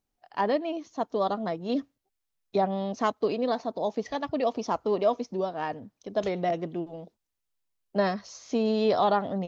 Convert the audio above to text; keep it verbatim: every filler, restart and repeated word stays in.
ada nih satu orang lagi, yang satu inilah satu office, kan aku di office satu, dia office dua kan, kita beda gedung. Nah, si orang ini